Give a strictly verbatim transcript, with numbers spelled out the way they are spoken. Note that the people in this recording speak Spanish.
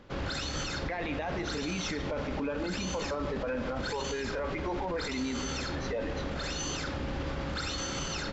Calidad de servicio es particularmente importante para el transporte de tráfico con requerimientos especiales.